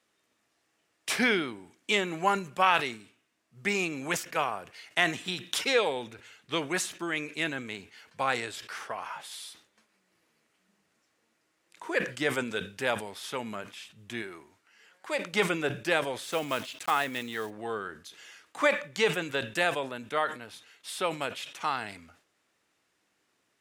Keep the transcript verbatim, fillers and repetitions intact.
two in one body being with God. And he killed the whispering enemy by his cross. Quit giving the devil so much due. Quit giving the devil so much time in your words. Quit giving the devil and darkness so much time.